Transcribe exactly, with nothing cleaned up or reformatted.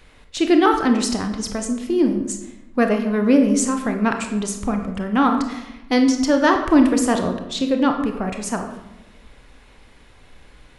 She could not understand his present feelings, whether he were really suffering much from disappointment or not, and till that point were settled, she could not be quite herself.